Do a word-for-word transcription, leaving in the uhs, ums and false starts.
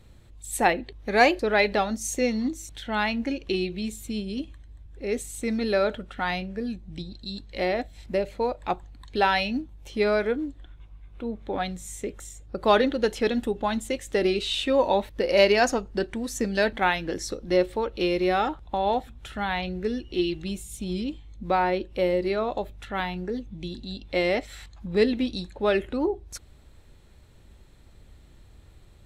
side, right? So write down, since triangle A B C is similar to triangle D E F, therefore applying theorem two point six. According to the theorem two point six, the ratio of the areas of the two similar triangles. So therefore area of triangle A B C by area of triangle D E F will be equal to